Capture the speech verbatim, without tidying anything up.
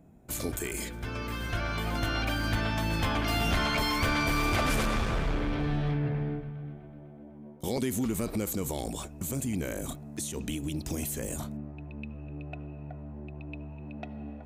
Rendez-vous le vingt-neuf novembre, vingt et une heures, sur bwin point f r.